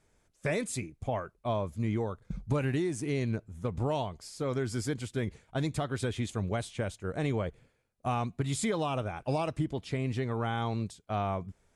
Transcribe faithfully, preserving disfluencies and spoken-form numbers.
fancy part of New York, but it is in the Bronx. So there's this interesting, I think Tucker says she's from Westchester. Anyway, um, but you see a lot of that. A lot of people changing around. Uh,